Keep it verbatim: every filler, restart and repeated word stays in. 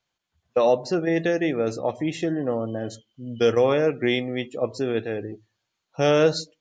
The observatory was officially known as the Royal Greenwich Observatory, Hurst